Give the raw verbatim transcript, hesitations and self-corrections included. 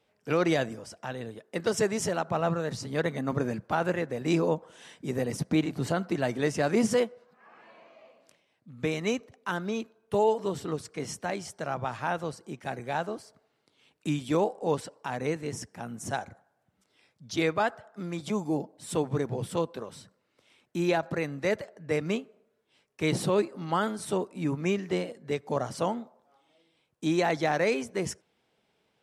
Gloria a Dios, aleluya. Entonces dice la palabra del Señor en el nombre del Padre, del Hijo y del Espíritu Santo. Y la iglesia dice: venid a mí todos los que estáis trabajados y cargados, y yo os haré descansar. Llevad mi yugo sobre vosotros y aprended de mí, que soy manso y humilde de corazón, y hallaréis descanso